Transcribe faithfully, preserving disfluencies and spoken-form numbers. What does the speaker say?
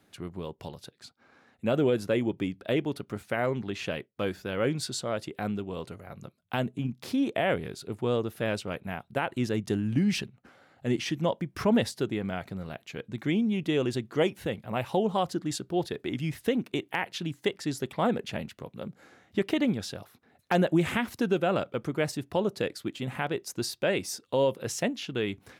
of world politics. In other words, they would be able to profoundly shape both their own society and the world around them. And in key areas of world affairs right now, that is a delusion. And it should not be promised to the American electorate. The Green New Deal is a great thing, and I wholeheartedly support it. But if you think it actually fixes the climate change problem, you're kidding yourself. And that we have to develop a progressive politics which inhabits the space of essentially